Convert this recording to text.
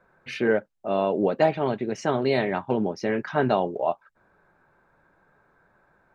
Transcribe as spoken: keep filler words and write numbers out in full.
是，呃，我戴上了这个项链，然后某些人看到我